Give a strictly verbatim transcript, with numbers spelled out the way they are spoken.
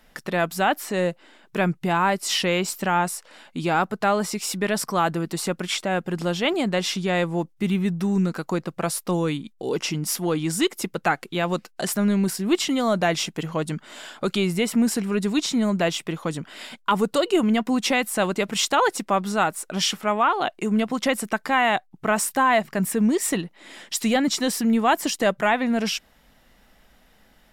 некоторые абзацы прям пять-шесть раз. Я пыталась их себе раскладывать. То есть я прочитаю предложение, дальше я его переведу на какой-то простой, очень свой язык. Типа так, я вот основную мысль вычленила, дальше переходим. Окей, здесь мысль вроде вычленила, дальше переходим. А в итоге у меня получается, вот я прочитала типа абзац, расшифровала, и у меня получается такая простая в конце мысль, что я начинаю сомневаться, что я правильно расшифровала.